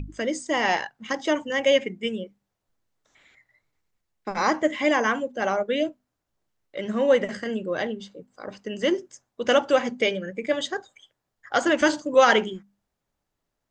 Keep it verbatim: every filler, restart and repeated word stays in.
فلسه محدش يعرف ان انا جايه في الدنيا. فقعدت اتحايل على عمو بتاع العربيه ان هو يدخلني جوه، قال لي مش هينفع. رحت نزلت وطلبت واحد تاني، ما انا كده كده مش هدخل اصلا، ما ينفعش ادخل جوه على رجلي.